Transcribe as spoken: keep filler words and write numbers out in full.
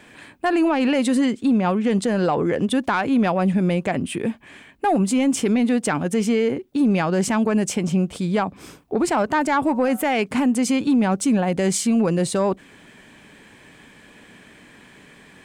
那另外一类就是疫苗认证的老人，就打了疫苗完全没感觉。那我们今天前面就讲了这些疫苗的相关的前情提要，我不晓得大家会不会在看这些疫苗进来的新闻的时候，